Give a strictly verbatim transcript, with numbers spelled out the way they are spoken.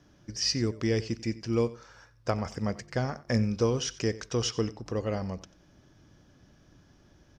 η οποία έχει τίτλο «Τα μαθηματικά εντός και εκτός σχολικού προγράμματος».